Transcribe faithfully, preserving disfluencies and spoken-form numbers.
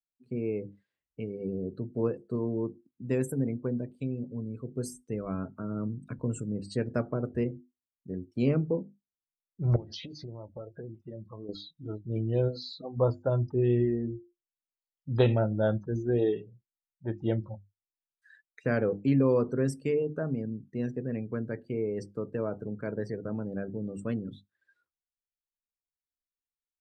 que eh, tú, pue- tú debes tener en cuenta que un hijo pues te va a, a consumir cierta parte del tiempo. Muchísima parte del tiempo. Los, los niños son bastante demandantes de, de tiempo. Claro, y lo otro es que también tienes que tener en cuenta que esto te va a truncar de cierta manera algunos sueños.